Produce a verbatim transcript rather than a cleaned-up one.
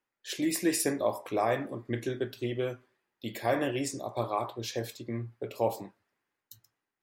Schließlich sind auch Klein- und Mittelbetriebe, die keine Riesenapparate beschäftigen, betroffen.